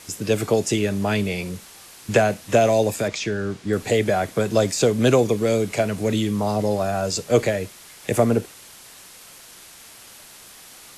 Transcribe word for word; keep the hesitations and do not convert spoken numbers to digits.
the difficulty in mining, that that all affects your your payback. But like, so middle of the road, kind of, what do you model as, okay, if I'm going to